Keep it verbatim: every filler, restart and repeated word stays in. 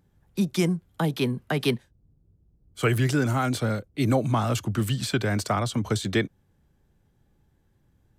Igen og igen og igen. Så i virkeligheden har han altså enormt meget at skulle bevise, da han starter som præsident.